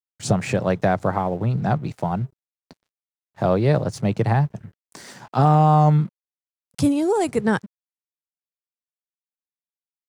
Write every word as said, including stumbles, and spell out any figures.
some shit like that for Halloween. That'd be fun. Hell yeah, let's make it happen. Um, Can you like not